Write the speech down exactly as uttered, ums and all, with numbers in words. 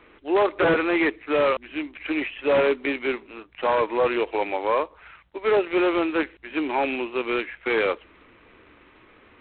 Bunlar dərinə getdilər. Bizim bütün işçiləri bir-bir çağırdılar yoxlamağa. Bu biraz belə məndə bizim hamımızda belə şübhə yaratdı.